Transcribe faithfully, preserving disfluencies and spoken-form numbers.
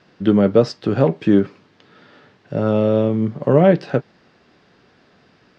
do my best to help you. Um, all right.